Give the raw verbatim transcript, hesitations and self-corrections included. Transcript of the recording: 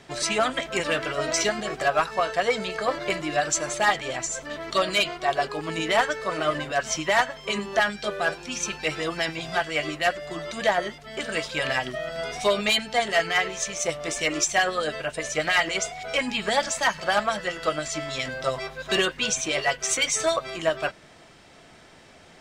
difusión y reproducción del trabajo académico en diversas áreas. Conecta a la comunidad con la universidad en tanto partícipes de una misma realidad cultural y regional. Fomenta el análisis especializado de profesionales en diversas ramas del conocimiento. Propicia el acceso y la participación